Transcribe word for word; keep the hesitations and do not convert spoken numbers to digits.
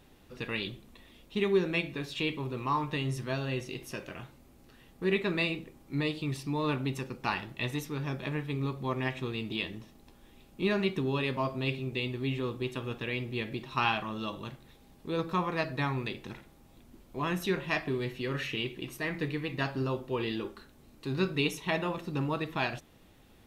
terrain. Here we'll make the shape of the mountains, valleys, et cetera. We recommend making smaller bits at a time, as this will help everything look more natural in the end. You don't need to worry about making the individual bits of the terrain be a bit higher or lower. We'll cover that down later. Once you're happy with your shape, it's time to give it that low poly look. To do this, head over to the modifiers